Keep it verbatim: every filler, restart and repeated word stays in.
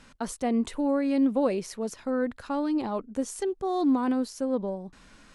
A stentorian voice was heard calling out the simple monosyllable,